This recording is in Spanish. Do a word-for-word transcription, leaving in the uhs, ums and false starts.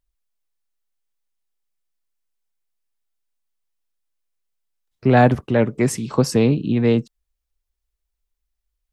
Claro, claro que sí, José. Y de